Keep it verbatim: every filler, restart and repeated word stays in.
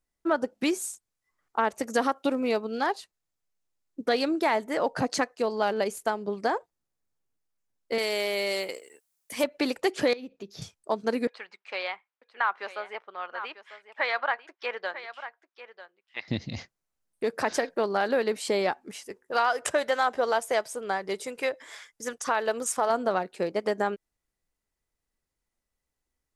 Yapmadık biz. Artık rahat durmuyor bunlar. Dayım geldi o kaçak yollarla İstanbul'da. Ee, hep birlikte köye gittik. Onları götürdük köye. Ne yapıyorsanız köye. yapın orada ne deyip köye bıraktık geri döndük. Köye bıraktık geri döndük. Kaçak yollarla öyle bir şey yapmıştık. Köyde ne yapıyorlarsa yapsınlar diyor. Çünkü bizim tarlamız falan da var köyde. Dedem